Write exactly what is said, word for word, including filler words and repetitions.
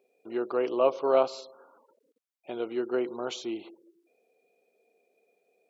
of your great love for us and of your great mercy